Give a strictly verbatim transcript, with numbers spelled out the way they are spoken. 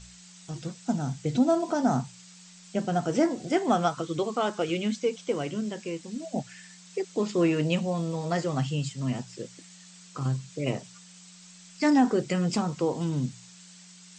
あ、どこかな、ベトナムかな。やっぱなんか全、全部はなんかどこからか輸入してきてはいるんだけれども、結構そういう日本の同じような品種のやつがあって、じゃなくてもちゃんと、うん。